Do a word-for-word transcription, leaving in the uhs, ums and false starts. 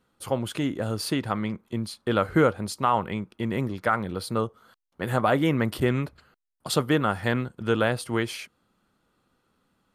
Jeg tror måske, jeg havde set ham en, en, eller hørt hans navn en, en enkelt gang eller sådan noget. Men han var ikke en, man kendte. Og så vinder han The Last Wish.